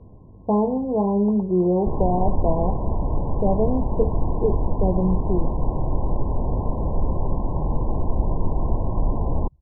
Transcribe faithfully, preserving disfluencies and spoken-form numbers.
five one zero four four seven six eight seven two.